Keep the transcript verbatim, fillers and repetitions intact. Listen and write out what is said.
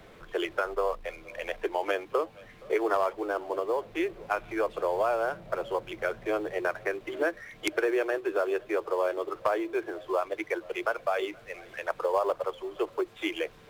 Realizando en, en este momento. Es una vacuna monodosis, ha sido aprobada para su aplicación en Argentina y previamente ya había sido aprobada en otros países. En Sudamérica el primer país en, en aprobarla para su uso fue Chile.